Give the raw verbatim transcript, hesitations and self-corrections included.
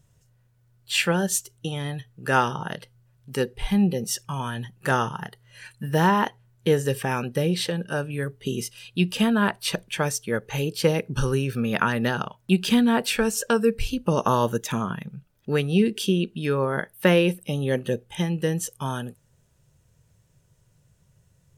Trust in God, dependence on God. That is the foundation of your peace. You cannot ch- trust your paycheck. Believe me, I know. You cannot trust other people all the time. When you keep your faith and your dependence on